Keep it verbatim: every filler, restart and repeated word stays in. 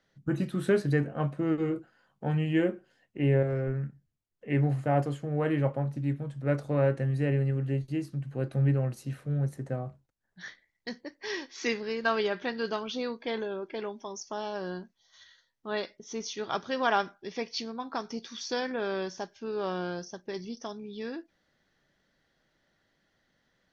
Petit tout seul, c'est peut-être un peu ennuyeux. Et, euh, et bon, faut faire attention où aller. Genre, par exemple, typiquement, tu peux pas trop euh, t'amuser à aller au niveau de l'évier, sinon tu pourrais tomber dans le siphon, et cetera. C'est vrai, non, mais il y a plein de dangers auxquels, euh, auxquels on pense pas. euh. Ouais, c'est sûr. Après, voilà, effectivement, quand tu es tout seul, euh, ça peut, euh, ça peut être vite ennuyeux.